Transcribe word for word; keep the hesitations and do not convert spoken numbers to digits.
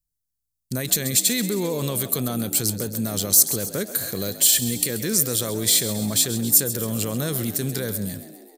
Najczęściej było ono wykonane przez bednarza sklepek, lecz niekiedy zdarzały się masielnice drążone w litym drewnie.